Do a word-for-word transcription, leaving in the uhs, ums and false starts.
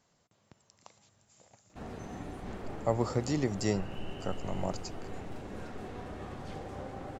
а вы ходили в день как на мартик